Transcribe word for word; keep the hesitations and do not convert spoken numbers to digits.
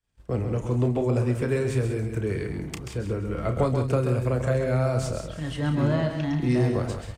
Bueno, nos contó un poco las diferencias de entre, o sea, a cuánto está de la Franja de Gaza. Es una ciudad moderna. Y demás.